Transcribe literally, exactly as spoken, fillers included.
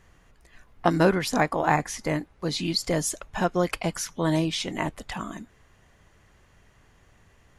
A motorcycle accident was used as a public explanation at the time.